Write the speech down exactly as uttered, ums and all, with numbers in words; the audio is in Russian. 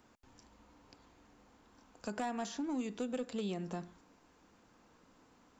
какая машина у ютубера клиента